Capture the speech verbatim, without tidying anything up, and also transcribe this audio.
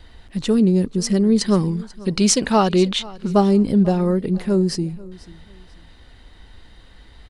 Adjoining it was Henry's home, a decent cottage, vine-embowered and cozy.